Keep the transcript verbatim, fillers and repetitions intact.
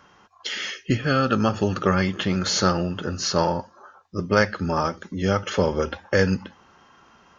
He heard a muffled grating sound and saw the black mark jerked forward, and...